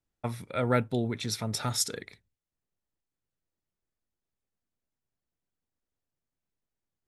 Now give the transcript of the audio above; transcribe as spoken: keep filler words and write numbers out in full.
have a Red Bull which is fantastic.